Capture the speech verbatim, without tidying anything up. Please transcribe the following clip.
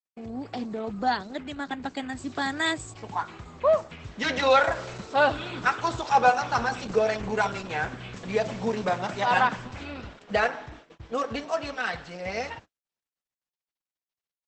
Uh, endo banget dimakan pakai nasi panas. Suka. Uh, jujur, uh. aku suka banget sama si goreng guraminya. Dia tuh gurih banget ya kan. Dan Nurdin kok diem aja?